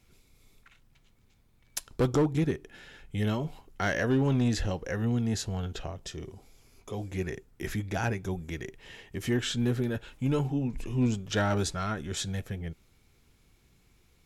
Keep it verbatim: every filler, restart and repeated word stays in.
But go get it. You know, I, everyone needs help. Everyone needs someone to talk to. Go get it. If you got it, go get it. If you're significant, you know who whose job is not your significant.